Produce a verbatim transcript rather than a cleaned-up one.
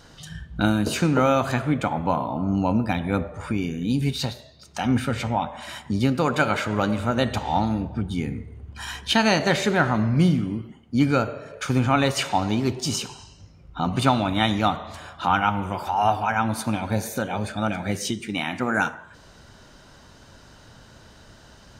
嗯，球迷还会涨不？我们感觉不会，因为这咱们说实话，已经到这个时候了，你说再涨，估计现在在市面上没有一个出头商来抢的一个迹象啊，不像往年一样，好，然后说哗哗哗，然后从两块四，然后抢到两块七去年，是不是？